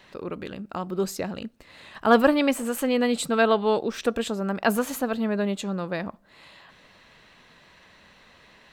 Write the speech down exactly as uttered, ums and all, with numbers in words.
to urobili, alebo dosiahli. Ale vrhneme sa zase nie na nič nové, lebo už to prešlo za nami a zase sa vrhneme do niečoho nového.